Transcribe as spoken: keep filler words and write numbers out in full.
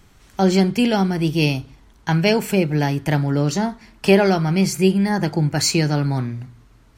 El gentilhome digué, amb veu feble i tremolosa, que era l'home més digne de compassió del món.